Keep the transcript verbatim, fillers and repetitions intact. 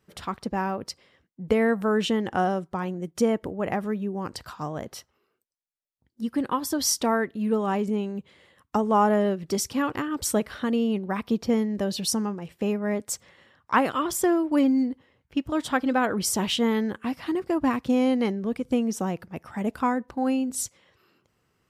talked about their version of buying the dip, whatever you want to call it. You can also start utilizing a lot of discount apps like Honey and Rakuten. Those are some of my favorites. I also, when people are talking about a recession, I kind of go back in and look at things like my credit card points.